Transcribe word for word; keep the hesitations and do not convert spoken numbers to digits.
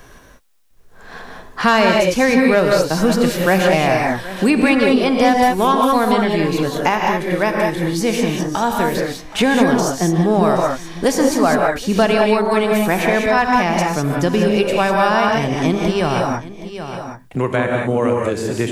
Hi, it's Terry Gross, the host of Fresh Air. We bring you in-depth, long-form interviews with actors, directors, musicians, authors, journalists, and more. Listen to our Peabody Award-winning Fresh Air podcast from W H Y Y and N P R. And we're back with more of this edition.